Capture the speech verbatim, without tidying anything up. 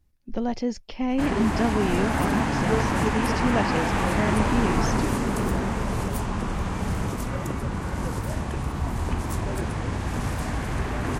The letters K and W are accents where these two letters are rarely used.